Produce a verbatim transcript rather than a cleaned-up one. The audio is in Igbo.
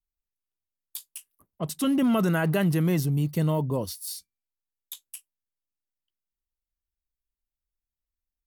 Ọtụtụ ndị mmadụ na-aga njem ezumike n'Ọgọst.